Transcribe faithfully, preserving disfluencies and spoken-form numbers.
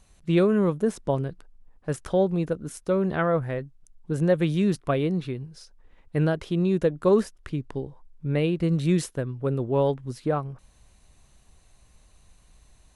The owner of this bonnet has told me that the stone arrowhead was never used by Indians, and that he knew that ghost people made and used them when the world was young.